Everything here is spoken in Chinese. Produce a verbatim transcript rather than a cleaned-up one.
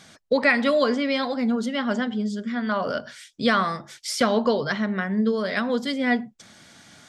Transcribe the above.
我感觉我这边，我感觉我这边好像平时看到的养小狗的还蛮多的。然后我最近还